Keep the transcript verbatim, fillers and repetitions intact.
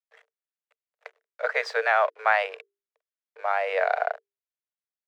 Okay, so now my my uh